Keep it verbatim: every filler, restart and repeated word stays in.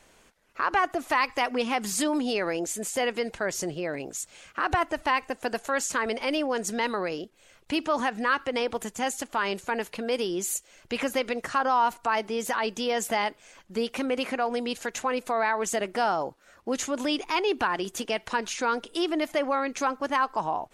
How about the fact that we have Zoom hearings instead of in-person hearings? How about the fact that for the first time in anyone's memory, people have not been able to testify in front of committees because they've been cut off by these ideas that the committee could only meet for twenty-four hours at a go, which would lead anybody to get punch drunk, even if they weren't drunk with alcohol.